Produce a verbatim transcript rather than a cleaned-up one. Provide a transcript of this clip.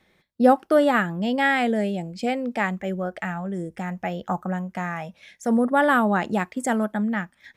ยกตัวอย่างง่ายๆเลยอย่างเช่นการไปเวิร์กเอาต์หรือการไปออกกำลังกายสมมุติว่าเราอะอยากที่จะลดน้ำหนัก